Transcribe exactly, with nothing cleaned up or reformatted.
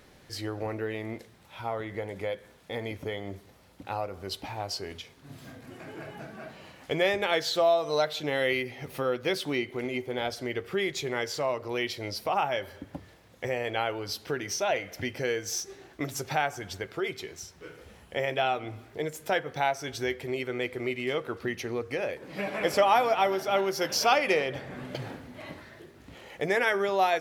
You're wondering, how are you going to get anything out of this passage? And then I saw the lectionary for this week when Ethan asked me to preach, and I saw Galatians five, and I was pretty psyched because I mean, it's a passage that preaches. And um, and it's the type of passage that can even make a mediocre preacher look good. And so I, I was I was excited. And then I realized